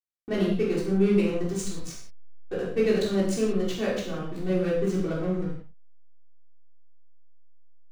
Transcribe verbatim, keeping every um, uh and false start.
Many figures were moving in the distance, but the figure that I had seen in the churchyard was nowhere visible among them.